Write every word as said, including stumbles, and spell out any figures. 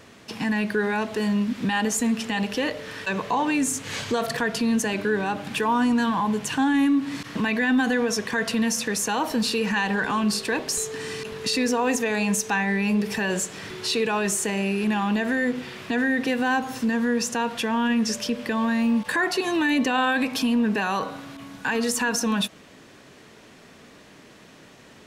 And I grew up in Madison, Connecticut. I've always loved cartoons. I grew up drawing them all the time. My grandmother was a cartoonist herself, and she had her own strips. She was always very inspiring because she would always say, you know, never, never give up, never stop drawing, just keep going. Cartoon My Dog came about. I just have so much